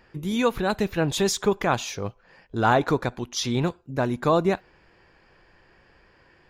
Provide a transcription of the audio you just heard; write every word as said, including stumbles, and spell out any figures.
Dio frate Francesco Cascio, laico cappuccino da Licodia.